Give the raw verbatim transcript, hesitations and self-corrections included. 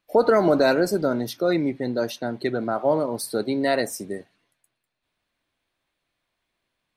خود را مدرس دانشگاهی میپنداشتم که به مقام استادی نرسیده